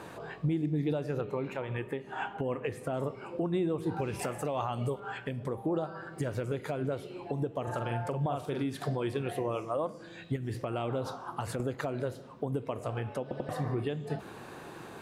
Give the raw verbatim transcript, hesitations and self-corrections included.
Mil y mil gracias a todo el gabinete por estar unidos y por estar trabajando en procura de hacer de Caldas un departamento más feliz, como dice nuestro gobernador, y en mis palabras, hacer de Caldas un departamento más incluyente.